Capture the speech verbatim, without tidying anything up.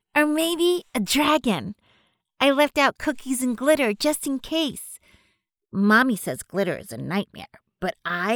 Or maybe a dragon. I left out cookies and glitter just in case. Mommy says glitter is a nightmare, but I